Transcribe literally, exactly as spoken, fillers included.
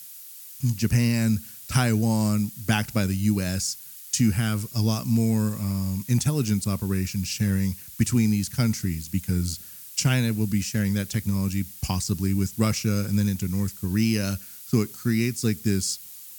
Japan, Taiwan, backed by the U S, to have a lot more um, intelligence operations sharing between these countries, because China will be sharing that technology possibly with Russia and then into North Korea. So it creates like this